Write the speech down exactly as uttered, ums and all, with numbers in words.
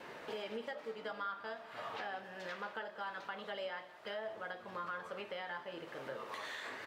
மிக துரிதமாக மக்களுக்கான பணிகளை ஆற்ற வடக்கு மாகாண சபை தயாராக இருக்கின்றது.